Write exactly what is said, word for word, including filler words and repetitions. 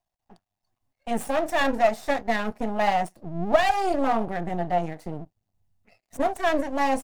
And sometimes that shutdown can last way longer than a day or two. Sometimes it lasts